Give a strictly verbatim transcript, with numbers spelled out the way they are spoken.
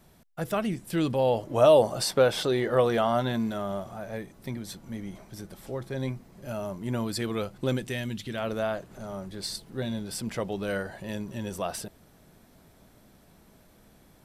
I thought he threw the ball well, especially early on, and uh, I think it was maybe, was it the fourth inning? Um, you know, was able to limit damage, get out of that. Uh, just ran into some trouble there in, in his last inning.